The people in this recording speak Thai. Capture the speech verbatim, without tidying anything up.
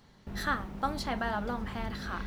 ค่ะต้องใช้ใบรับรองแพทย์ค่ะ